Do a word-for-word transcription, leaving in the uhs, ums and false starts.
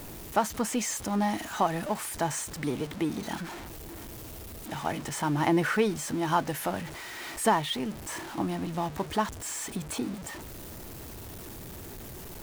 Fast på sistone har det oftast blivit bilen. Jag har inte samma energi som jag hade förr. Särskilt om jag vill vara på plats i tid.